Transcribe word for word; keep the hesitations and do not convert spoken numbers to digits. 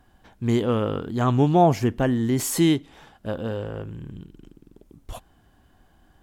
Mais il euh, y a un moment, je vais pas le laisser... Euh,